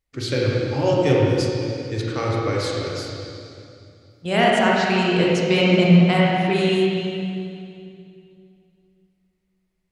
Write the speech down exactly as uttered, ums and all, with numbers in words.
percent of all illness is caused by stress. Yes, actually, it's been in every